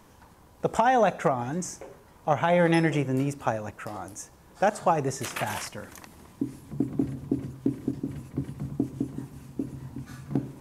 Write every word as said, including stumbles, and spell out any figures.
The pi electrons are higher in energy than these pi electrons. That's why this is faster.